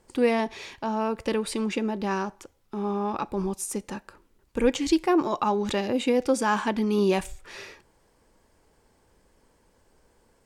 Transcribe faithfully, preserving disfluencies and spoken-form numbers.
tu je, kterou si můžeme dát a pomoct si tak. Proč říkám o auře, že je to záhadný jev?